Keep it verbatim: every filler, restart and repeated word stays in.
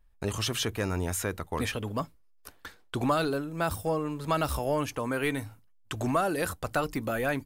אני חושב שכן, אני אעשה את הכל. יש לך דוגמה? דוגמה מהזמן האחרון שאתה אומר, הנה, דוגמה לאיך פתרתי בעיה עם